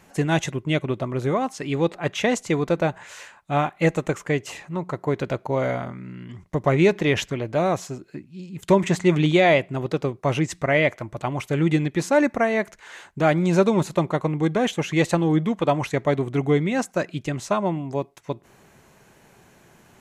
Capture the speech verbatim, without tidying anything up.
иначе тут некуда там развиваться. И вот отчасти вот это, это, так сказать, ну, какое-то такое поповетрие, что ли, да, и в том числе влияет на вот это пожить с проектом, потому что люди написали проект, да, они не задумываются о том, как он будет дальше, потому что я все равно уйду, потому что я пойду в другое место, и тем самым вот, вот